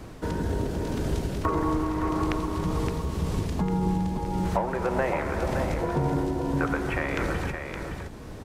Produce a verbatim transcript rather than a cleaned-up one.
Only the names have been changed.